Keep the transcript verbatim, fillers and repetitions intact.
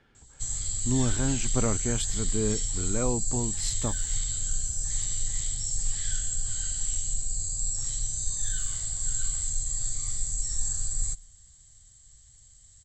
no arranjo para a orquestra de Leopold Stock.